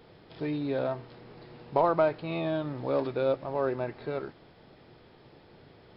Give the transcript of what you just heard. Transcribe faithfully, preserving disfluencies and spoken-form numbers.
the uh, bar back in, welded up. I've already made a cutter.